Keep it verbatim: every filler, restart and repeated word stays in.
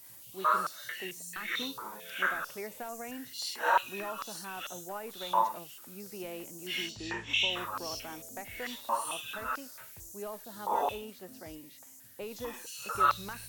We can treat acne with our Clear Cell range. We also have a wide range of U V A and U V B full broadband spectrum of thirty. We also have our Ageless range. Ageless, it gives maximum